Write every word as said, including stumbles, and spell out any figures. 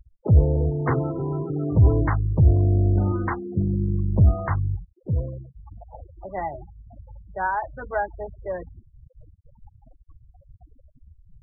Okay, got for breakfast, good.